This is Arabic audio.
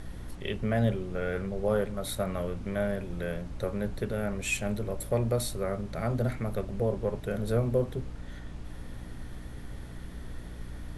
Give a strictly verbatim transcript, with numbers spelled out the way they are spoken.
إدمان الموبايل مثلا أو إدمان الإنترنت ده مش عند الأطفال بس، ده عند عندنا إحنا ككبار برضه، يعني زمان برضه.